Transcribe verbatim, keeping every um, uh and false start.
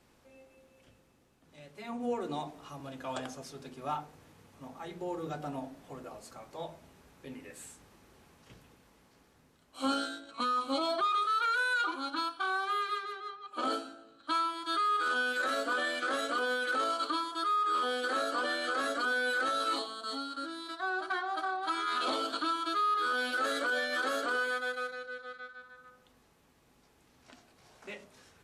テンホールのハーモニカを演奏するときはこのアイボール型のホルダーを使うと便利です。で